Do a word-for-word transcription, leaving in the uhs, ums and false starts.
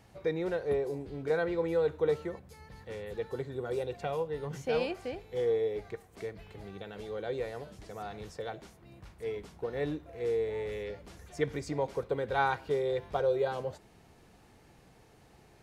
Tenía una, eh, un, un gran amigo mío del colegio, eh, del colegio que me habían echado, que comentaba, sí, sí. Eh, que, que, que es mi gran amigo de la vida, digamos, se llama Daniel Segal. Eh, con él eh, siempre hicimos cortometrajes, parodiábamos